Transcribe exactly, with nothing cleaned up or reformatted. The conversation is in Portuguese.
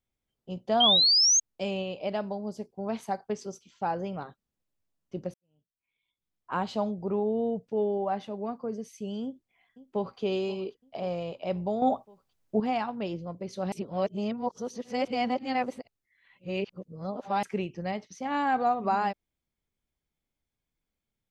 Então, é, era bom você conversar com pessoas que fazem lá. Tipo assim, acha um grupo, acha alguma coisa assim, porque é, é bom o real mesmo, uma pessoa assim, "Olha, você não faz escrito, né? Tipo assim, ah, blá blá blá,